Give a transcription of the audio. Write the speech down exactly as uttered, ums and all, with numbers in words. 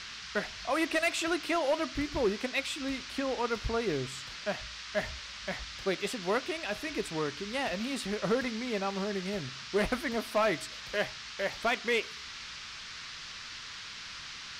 Uh, oh, you can actually kill other people. You can actually kill other players. Uh, uh, uh. Wait, is it working? I think it's working. Yeah, and he's hurting me and I'm hurting him. We're having a fight. Uh, uh, fight me.